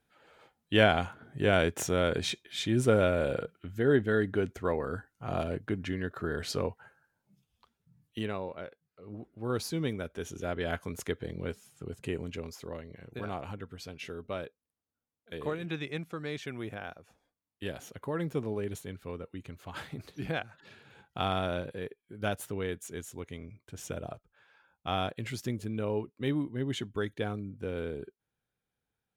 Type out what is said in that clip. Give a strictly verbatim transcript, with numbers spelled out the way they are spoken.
Yeah, yeah, it's uh, sh- she's a very, very good thrower, uh, good junior career. So, you know, uh, w- we're assuming that this is Abby Ackland skipping with with Caitlin Jones throwing. Uh, We're Yeah. not one hundred percent sure, but uh, According to the information we have. yes, according to the latest info that we can find, Yeah. uh, it- that's the way it's it's looking to set up. Uh, interesting to note. Maybe maybe we should break down the